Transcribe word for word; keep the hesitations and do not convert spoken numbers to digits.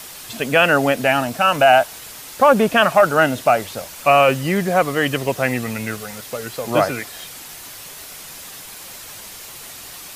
A gunner went down in combat, probably be kind of hard to run this by yourself. Uh, you'd have a very difficult time even maneuvering this by yourself. Right. This is